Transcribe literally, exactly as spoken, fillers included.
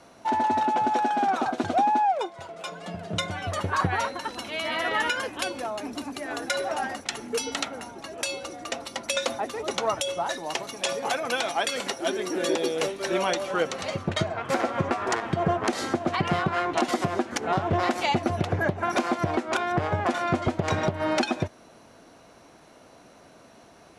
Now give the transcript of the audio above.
I think if we're on a sidewalk, what can they do? I don't know. I think I think they, they might trip. I don't know. Okay.